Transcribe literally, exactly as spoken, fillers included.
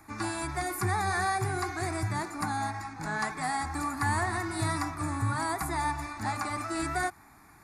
Kita selalu bertakwa pada Tuhan yang kuasa agar kita